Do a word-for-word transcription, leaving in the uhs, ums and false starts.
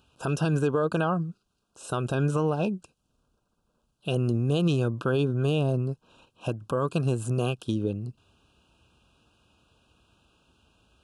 Sometimes the broken arm, sometimes the leg. And many a brave man had broken his neck even.